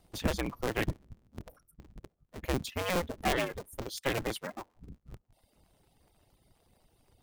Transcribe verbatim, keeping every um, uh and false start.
This has included continued aid for the State of Israel.